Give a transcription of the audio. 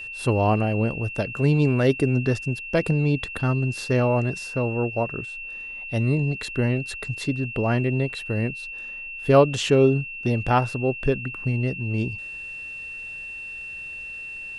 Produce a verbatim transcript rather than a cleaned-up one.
So on I went with that gleaming lake in the distance beckoned me to come and sail on its silver waters, and inexperience, conceited, blind inexperience, failed to show the impassable pit between it and me.